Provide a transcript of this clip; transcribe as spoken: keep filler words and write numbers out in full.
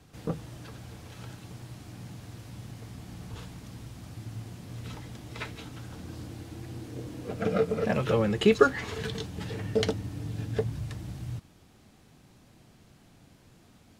That'll go in the keeper.